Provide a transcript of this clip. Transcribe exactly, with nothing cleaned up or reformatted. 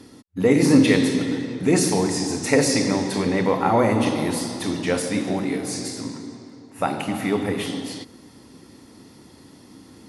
Ladies and gentlemen, this voice is a test signal to enable our engineers to adjust the audio system. Thank you for your patience.